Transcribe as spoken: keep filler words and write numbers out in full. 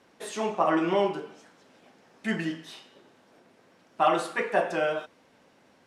par le monde public, par le spectateur,